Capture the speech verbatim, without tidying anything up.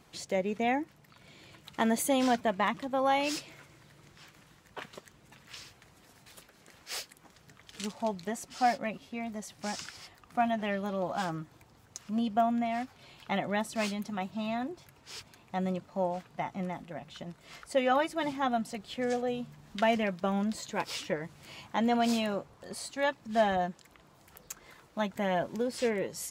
Steady there. And the same with the back of the leg. You hold this part right here, this front, front of their little um, knee bone there, and it rests right into my hand, and then you pull that in that direction. So you always want to have them securely by their bone structure. And then when you strip the, like the looser